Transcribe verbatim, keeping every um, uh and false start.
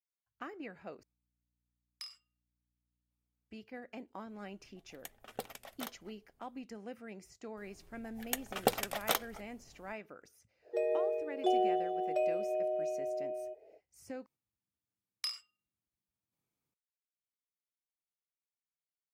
I'm your host, speaker and online teacher. Each week, I'll be delivering stories from amazing survivors and strivers, all threaded together with a dose of persistence. So